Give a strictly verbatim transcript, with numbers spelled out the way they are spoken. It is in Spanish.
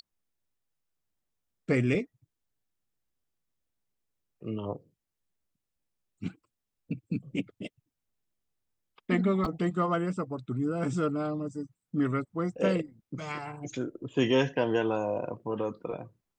Pelé. No. Tengo, tengo varias oportunidades o nada más es mi respuesta Eh, y bah, si, si quieres cambiarla por otra.